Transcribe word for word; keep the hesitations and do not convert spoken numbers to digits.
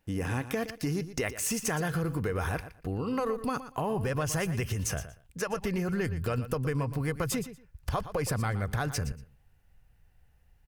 यहाँका केही ट्याक्सी चालकहरूको व्यवहार पूर्ण रूपमा अव्यावसायिक देखिन्छ जब तिनीहरूले गन्तव्यमा पुगेपछि थप पैसा माग्न थाल्छन्।